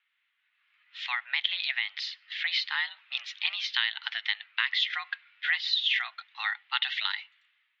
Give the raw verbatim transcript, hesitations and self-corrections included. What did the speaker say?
For medley events, freestyle means any style other than backstroke, breaststroke, or butterfly.